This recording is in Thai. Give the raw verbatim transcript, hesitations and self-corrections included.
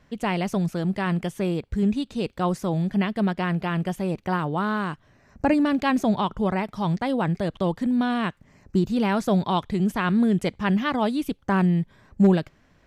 วิจัยและส่งเสริมการเกษตรพื้นที่เขตเกาสงคณะกรรมการการเกษตรกล่าวว่าปริมาณการส่งออกถั่วแระของไต้หวันเติบโตขึ้นมากปีที่แล้วส่งออกถึง สามหมื่นเจ็ดพันห้าร้อยยี่สิบ ตันมูลค่า